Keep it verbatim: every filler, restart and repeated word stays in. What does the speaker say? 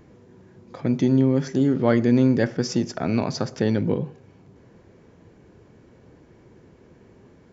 continuously widening deficits are not sustainable